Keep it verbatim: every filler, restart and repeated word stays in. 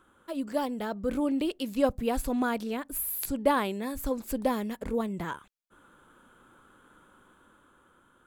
Uganda, Burundi, Ethiopia, Somalia, Sudan, South Sudan, Rwanda.